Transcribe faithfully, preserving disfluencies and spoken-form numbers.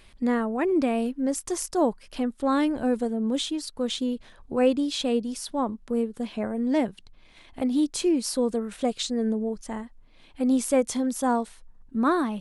Now one day Mister Stork came flying over the mushy squishy, wady shady swamp where the heron lived, and he too saw the reflection in the water, and he said to himself, "My,